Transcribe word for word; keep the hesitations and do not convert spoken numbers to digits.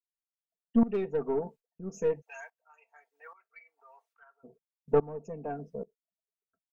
Two days ago, you said that I had never dreamed of travel. The merchant answered.